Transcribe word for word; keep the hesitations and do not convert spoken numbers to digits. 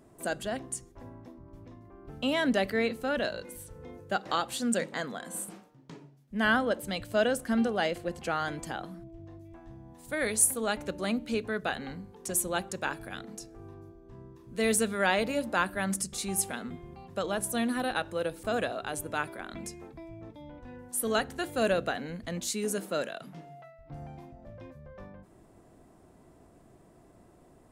subject, and decorate photos. The options are endless. Now let's make photos come to life with Draw and Tell. First, select the blank paper button to select a background. There's a variety of backgrounds to choose from, but let's learn how to upload a photo as the background. Select the photo button and choose a photo.